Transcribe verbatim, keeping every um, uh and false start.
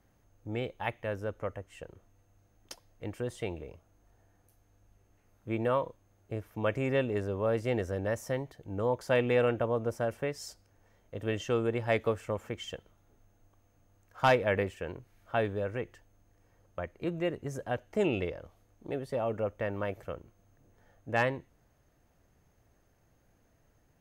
may act as a protection. Interestingly, we know if material is a virgin, is a nascent, no oxide layer on top of the surface, it will show very high coefficient of friction, high adhesion, high wear rate. But if there is a thin layer, maybe say order of ten micron, then